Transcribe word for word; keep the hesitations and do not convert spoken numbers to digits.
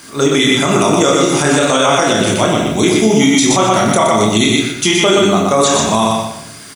裏邊響紐約係日內瓦嘅人權委員會呼籲召開緊急會議，絕對唔能夠沉默。